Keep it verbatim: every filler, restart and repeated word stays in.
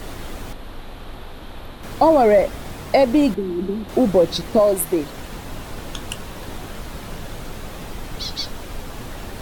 O nwere ebe ị ga-aga ụbọchị Tọzdee.